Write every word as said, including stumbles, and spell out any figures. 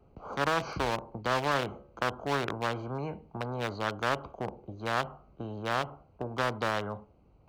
Хорошо, давай какой возьми мне загадку, я и я угадаю.